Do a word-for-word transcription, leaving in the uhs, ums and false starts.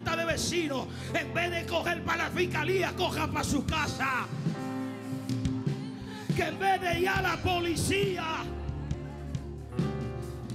de vecinos, en vez de coger para la fiscalía, coja para su casa. Que en vez de ir a la policía,